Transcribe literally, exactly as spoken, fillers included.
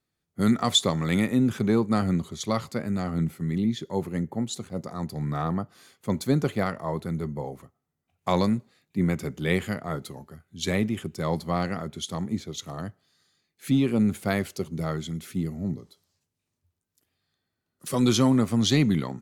Hun afstammelingen, ingedeeld naar hun geslachten en naar hun families, overeenkomstig het aantal namen van twintig jaar oud en daarboven. Allen die met het leger uittrokken, zij die geteld waren uit de stam Issachar, vierenvijftigduizend vierhonderd. Van de zonen van Zebulon,